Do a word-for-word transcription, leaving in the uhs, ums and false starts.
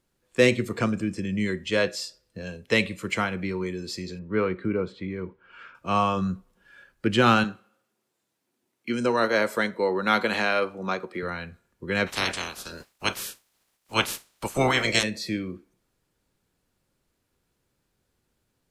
thank you for coming through to the New York Jets. Uh, thank you for trying to be a lead of the season. Really, kudos to you. Um, but, John, even though we're not going to have Frank Gore, we're not going to have well, Michael Pirine. We're going to have Ty Johnson. What's, what's, before we even get into